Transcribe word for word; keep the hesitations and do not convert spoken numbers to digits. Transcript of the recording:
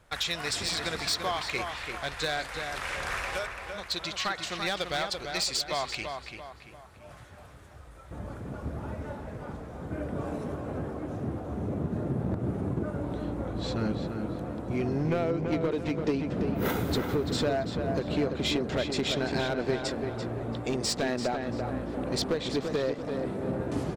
In this, this is going to be sparky, and uh, not to detract from the other bouts, but this is sparky. So, you know you've got to dig deep to put uh, a Kyokushin practitioner out of it in stand-up, especially if they're